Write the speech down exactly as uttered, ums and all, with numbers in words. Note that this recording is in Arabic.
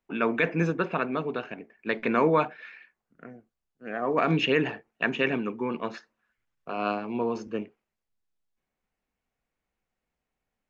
لو جت نزلت بس على دماغه دخلت، لكن هو هو قام شايلها، قام شايلها من الجون اصلا. فهم باظ الدنيا.